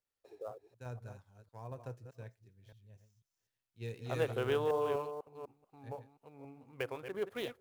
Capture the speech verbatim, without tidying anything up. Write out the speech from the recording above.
Da, da, a hvala ti Executive Vision, yes. Je, je, a ne, to je bilo... Metal je bio prije.